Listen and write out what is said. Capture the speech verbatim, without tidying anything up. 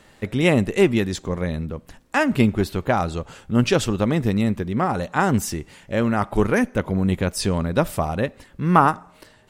cliente e via discorrendo. Anche in questo caso non c'è assolutamente niente di male, anzi è una corretta comunicazione da fare, ma